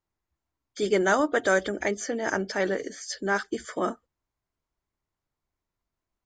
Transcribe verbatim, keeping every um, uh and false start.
Die genaue Bedeutung einzelner Anteile ist nach wie vor